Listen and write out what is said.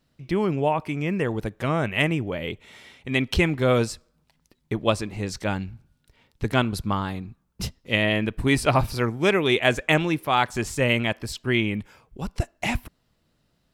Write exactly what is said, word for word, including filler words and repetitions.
doing walking in there with a gun anyway? And then Kim goes, it wasn't his gun. The gun was mine. And the police officer literally, as Emily Fox is saying at the screen, what the F